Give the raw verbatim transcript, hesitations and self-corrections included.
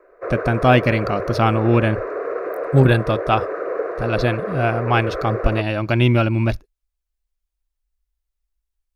tämän Tigerin kautta saanut uuden, uuden tota, tällaisen ää, mainoskampanjan, jonka nimi oli mun mielestä